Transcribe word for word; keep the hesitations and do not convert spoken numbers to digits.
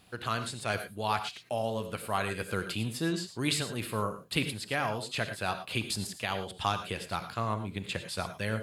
time since I've watched all of the Friday the thirteenths. Recently for Tapes and Scowls, check us out, capes and scowls podcast dot com. You can check us out there.